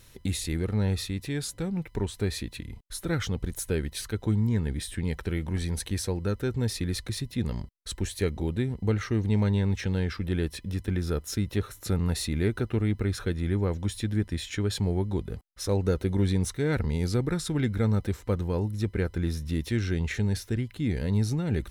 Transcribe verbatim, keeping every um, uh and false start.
и Северная Осетия станут просто Осетией. Страшно представить, с какой ненавистью некоторые грузинские солдаты относились к осетинам. Спустя годы большое внимание начинаешь уделять детализации тех сцен насилия, которые происходили в августе две тысячи восьмого года. Солдаты грузинской армии забрасывали гранаты в подвал, где прятались дети, женщины, старики. Они знали,